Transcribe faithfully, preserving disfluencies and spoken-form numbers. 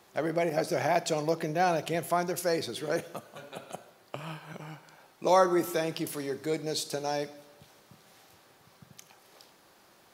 Everybody has their hats on looking down. I can't find their faces, right? Lord, we thank you for your goodness tonight.